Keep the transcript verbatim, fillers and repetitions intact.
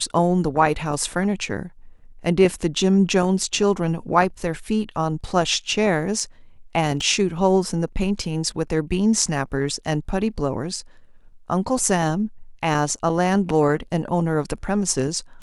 own the White House furniture, and if the Jim Jones children wipe their feet on plush chairs and shoot holes in the paintings with their bean snappers and putty blowers, Uncle Sam, as a landlord and owner of the premises,